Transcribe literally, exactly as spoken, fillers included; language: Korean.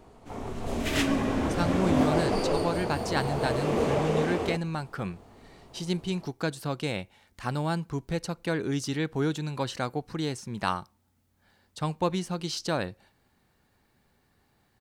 상무위원은 처벌을 받지 않는다는 불문율을 깨는 만큼 시진핑 국가주석의 단호한 부패 척결 의지를 보여주는 것이라고 풀이했습니다. 정법위 서기 시절